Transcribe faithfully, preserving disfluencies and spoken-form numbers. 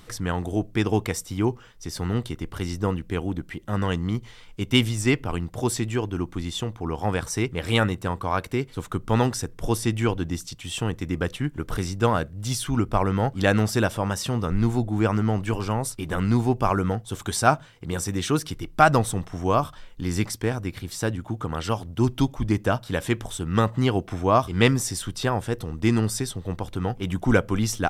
Mais en gros, Pedro Castillo, c'est son nom, qui était président du Pérou depuis un an et demi, était visé par une procédure de l'opposition pour le renverser, mais rien n'était encore acté, sauf que pendant que cette procédure de destitution était débattue, le président a dissous le Parlement, il a annoncé la formation d'un nouveau gouvernement d'urgence et d'un nouveau Parlement, sauf que ça, eh bien c'est des choses qui n'étaient pas dans son pouvoir. Les experts décrivent ça du coup comme un genre d'auto-coup d'État qu'il a fait pour se maintenir au pouvoir, et même ses soutiens en fait ont dénoncé son comportement, et du coup la police l'a